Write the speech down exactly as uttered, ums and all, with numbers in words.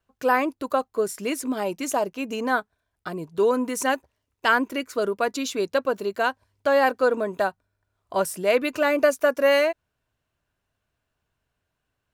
Client तुका कसलीच म्हायती सारकी दिना आनी दोन दिसांत तांत्रीक स्वरुपाची श्वेतपत्रिका तयार कर म्हणटा. असलेयबी क्लायंट आसतात रे?